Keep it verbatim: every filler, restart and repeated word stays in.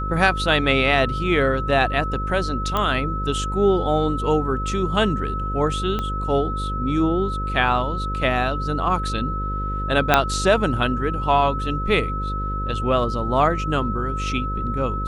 Perhaps I may add here that at the present time, the school owns over two hundred horses, colts, mules, cows, calves, and oxen, and about seven hundred hogs and pigs, as well as a large number of sheep and goats.